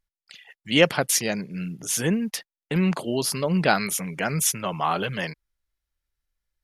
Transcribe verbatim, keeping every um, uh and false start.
Wir Patienten sind im Großen und Ganzen ganz normale Menschen.